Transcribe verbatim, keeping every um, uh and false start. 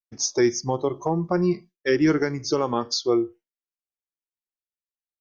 States Motor Company e riorganizzò la Maxwell.